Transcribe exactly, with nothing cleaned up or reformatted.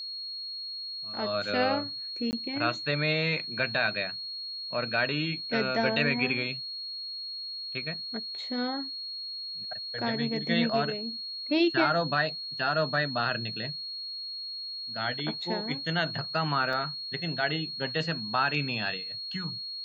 और अच्छा। अ, ठीक है। रास्ते में गड्ढा आ गया और गाड़ी अ, गद्दा आ गड्ढे में गया। गिर गई। ठीक है। अच्छा। गाड़ी गड्ढे में गाड़ी गिर गड्ढे गई में गिर और गई। ठीक है। चारों भाई चारों भाई बाहर निकले। गाड़ी को अच्छा। इतना धक्का मारा, लेकिन गाड़ी गड्ढे से बाहर ही नहीं आ रही है, क्यों?